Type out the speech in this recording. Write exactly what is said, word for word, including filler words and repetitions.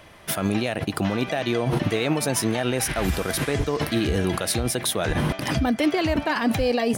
familiar y comunitario, debemos enseñarles autorrespeto y educación sexual. Mantente alerta ante la